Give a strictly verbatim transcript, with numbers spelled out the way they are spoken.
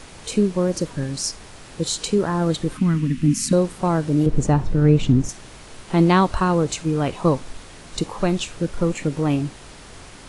Two words of hers, which two hours before would have been so far beneath his aspirations, had now power to relight hope, to quench reproach or blame.